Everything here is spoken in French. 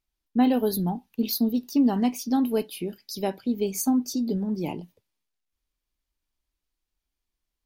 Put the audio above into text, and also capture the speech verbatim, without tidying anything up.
Malheureusement, ils sont victimes d'un accident de voiture qui va priver Santi de mondial.